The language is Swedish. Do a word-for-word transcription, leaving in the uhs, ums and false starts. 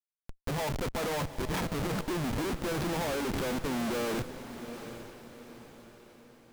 ha separat obrukare som har liksom under